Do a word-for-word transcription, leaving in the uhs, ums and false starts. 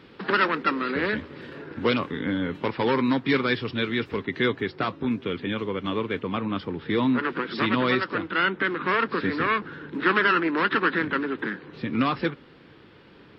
¿Puede aguantarme, eh? Bueno, eh, por favor, no pierda esos nervios porque creo que está a punto el señor gobernador de tomar una solución. Bueno, pues si vamos no a esta... contra antes mejor, pues sí, si sí. no, yo me da lo mismo, ocho por ciento, mire usted. Sí, no acepto.